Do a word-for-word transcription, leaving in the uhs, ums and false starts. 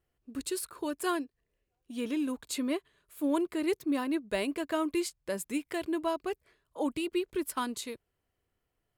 بہٕ چھس کھوژان ییٚلہ لوٗکھ چھ مےٚ فون کٔرتھ میانہ بینک اکاونٹٕچ تصدیق کرنہٕ باپتھ او ٹی پی پرژھان چھ۔